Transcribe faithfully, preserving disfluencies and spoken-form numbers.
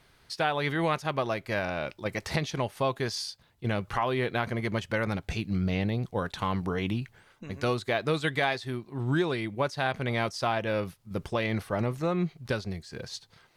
style. Like if you want to talk about like uh like attentional focus, you know, probably not going to get much better than a Peyton Manning or a Tom Brady. Like mm-hmm. those guys, those are guys who really what's happening outside of the play in front of them doesn't exist.